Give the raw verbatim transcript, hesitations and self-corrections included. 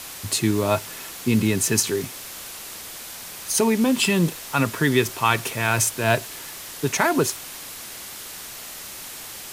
to uh, the Indians' history. So we mentioned on a previous podcast that the tribe was